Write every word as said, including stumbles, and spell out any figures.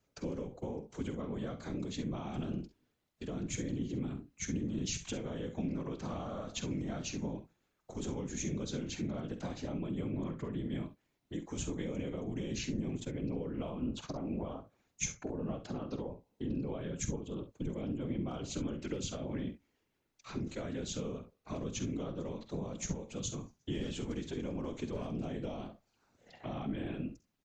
더럽고 부족하고 약한 것이 많은 이러한 죄인이지만 주님이 십자가의 공로로 다 정리하시고 구속을 주신 것을 생각할 때 다시 한번 영광을 돌리며 이 구속의 은혜가 우리의 심령 속에 놀라운 사랑과 축복으로 나타나도록 인도하여 주옵소서. 부족한 종이 말씀을 들었사오니 함께하셔서 바로 증거하도록 도와주옵소서. 예수 그리스도 이름으로 기도합나이다. 아멘.